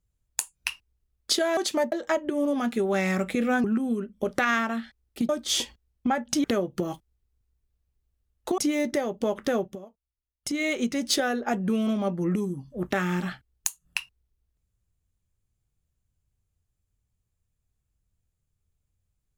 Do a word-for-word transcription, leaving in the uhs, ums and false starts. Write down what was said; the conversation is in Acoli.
Coc ma cal adunu ma kiwero ki rangi blue otara ki coc ma tye te opok koc tye te opok te opok tye ite cal adunu ma blue otara.